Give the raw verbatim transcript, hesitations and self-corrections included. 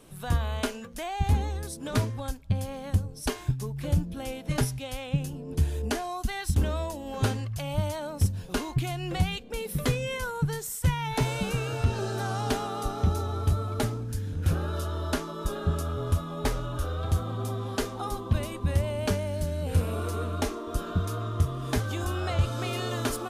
Vine, there's no one else who can play this game. No, there's no one else who can make me feel the same. Oh, oh baby, you make me lose my